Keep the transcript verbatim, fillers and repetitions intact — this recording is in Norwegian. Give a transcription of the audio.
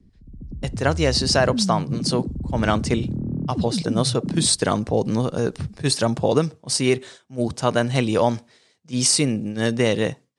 etter at Jesus er oppstanden, så kommer han til apostlene, og så puster han på, den, puster han på dem, og sier, motta den hellige ånd. De syndene dere